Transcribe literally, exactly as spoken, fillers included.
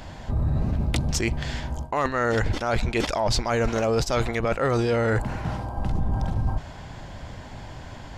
Let's see. Armor. Now I can get the awesome item that I was talking about earlier.